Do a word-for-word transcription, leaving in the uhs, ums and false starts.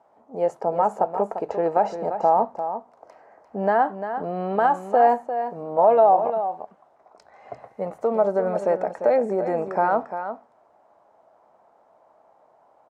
jest to masa próbki, czyli właśnie to, na masę molową. Więc tu może zrobimy sobie tak, to jest jedynka.